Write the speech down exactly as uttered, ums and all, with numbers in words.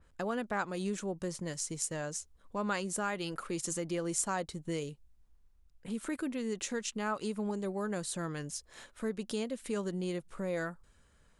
I went about my usual business, he says, while my anxiety increased as I daily sighed to thee. He frequented the church now even when there were no sermons, for he began to feel the need of prayer.